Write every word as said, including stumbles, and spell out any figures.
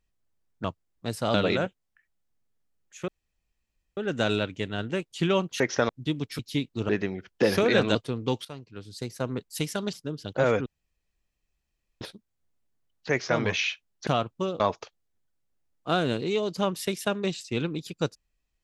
Yok. Mesela derler. Şöyle derler genelde. Kilon seksen bir buçuk iki gram. Dediğim gibi. Derim, Şöyle yanılma. de atıyorum doksan kilosun. seksen beş, seksen beş değil mi sen? Kaç Evet. kilosun? seksen beş. Çarpı altı. Aynen. İyi o tam seksen beş diyelim. iki katı